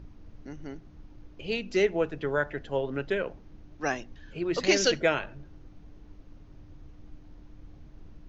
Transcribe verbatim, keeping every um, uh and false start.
Mm-hmm. He did what the director told him to do. Right. He was okay, handed so the gun.